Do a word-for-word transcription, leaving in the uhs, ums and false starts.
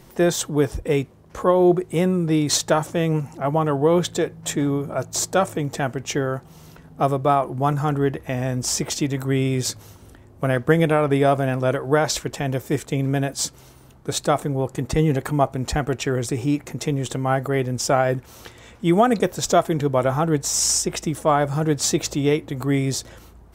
this with a probe in the stuffing. I want to roast it to a stuffing temperature of about one hundred sixty degrees. When I bring it out of the oven and let it rest for ten to fifteen minutes, the stuffing will continue to come up in temperature as the heat continues to migrate inside. You want to get the stuffing to about one hundred sixty-five, one hundred sixty-eight degrees